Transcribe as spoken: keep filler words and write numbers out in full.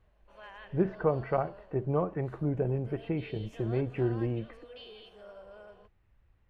This contract did not include an invitation to major leagues.